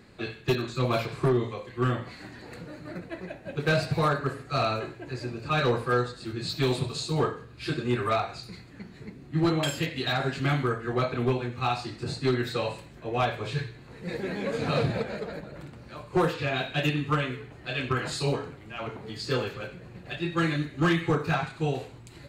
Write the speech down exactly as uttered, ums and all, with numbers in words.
that didn't so much approve of the groom. The best part, uh, as in the title, refers to his skills with a sword, should the need arise. You wouldn't want to take the average member of your weapon-wielding posse to steal yourself a wife, would you? So, of course, Chad, I didn't bring I didn't bring a sword. I mean, that would be silly, but I did bring a Marine Corps tactical